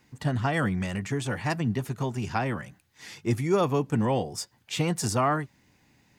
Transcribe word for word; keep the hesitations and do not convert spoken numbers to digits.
ten hiring managers are having difficulty hiring. If you have open roles, chances are